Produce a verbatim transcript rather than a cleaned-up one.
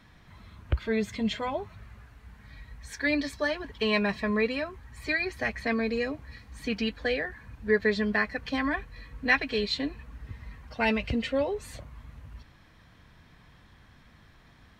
cruise control, screen display with A M F M radio, Sirius X M radio, C D player, rear vision backup camera, navigation, climate controls,